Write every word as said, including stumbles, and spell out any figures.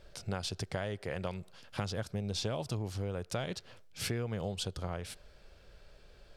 naar zitten kijken. En dan gaan ze echt met dezelfde hoeveelheid tijd veel meer omzet draaien.